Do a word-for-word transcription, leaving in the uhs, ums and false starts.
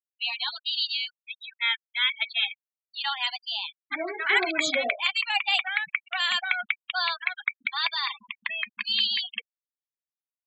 We are notificating you that you have not a chance. You don't have a chance. Happy birthday from Bubba. Bye-bye.